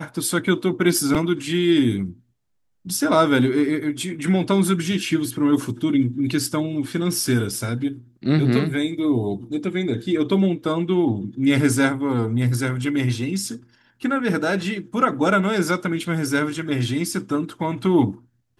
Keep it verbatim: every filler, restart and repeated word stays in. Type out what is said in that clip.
Só que eu tô precisando de, de sei lá, velho, eu- eu- de, de montar uns objetivos para o meu futuro em, em questão financeira, sabe? Eu tô Uhum. vendo, eu tô vendo aqui, eu tô montando minha reserva, minha reserva de emergência, que na verdade, por agora não é exatamente uma reserva de emergência, tanto quanto